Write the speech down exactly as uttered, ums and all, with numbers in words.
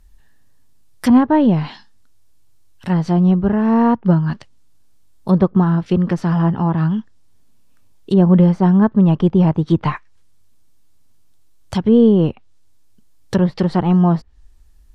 Kenapa ya? Rasanya berat banget untuk maafin kesalahan orang yang udah sangat menyakiti hati kita. Tapi terus-terusan emosi